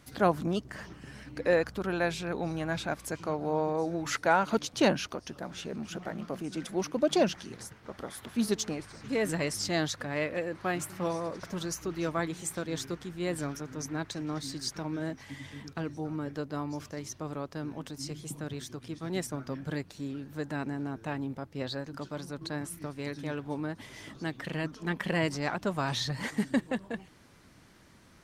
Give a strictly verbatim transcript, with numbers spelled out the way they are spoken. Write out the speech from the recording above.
Strownik, który leży u mnie na szafce koło łóżka, choć ciężko czytam się, muszę pani powiedzieć, w łóżku, bo ciężki jest po prostu, fizycznie jest. Wiedza jest ciężka. Państwo, którzy studiowali historię sztuki, wiedzą, co to znaczy nosić tomy, albumy do domu w tej z powrotem, uczyć się historii sztuki, bo nie są to bryki wydane na tanim papierze, tylko bardzo często wielkie albumy na, kred- na kredzie, a to waży.